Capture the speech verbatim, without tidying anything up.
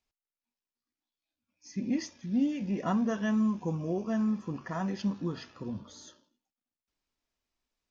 Sie ist wie die anderen Komoren vulkanischen Ursprungs.